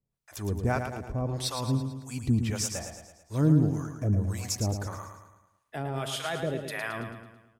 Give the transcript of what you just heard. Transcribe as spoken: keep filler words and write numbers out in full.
Through adaptable problem solving, we do just that. Learn more at marines dot com. Uh, should I bet it down?